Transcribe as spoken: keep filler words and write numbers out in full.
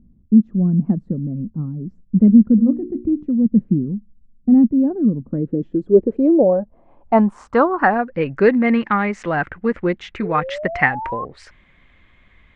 Each one had so many eyes that he could look at the teacher with a few, and at the other little crayfishes with a few more, and still have a good many eyes left with which to watch the tadpoles.